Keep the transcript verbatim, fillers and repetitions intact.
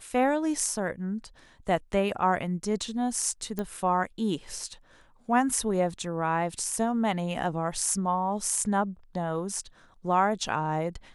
fairly certain that they are indigenous to the Far East, whence we have derived so many of our small, snub-nosed, large-eyed,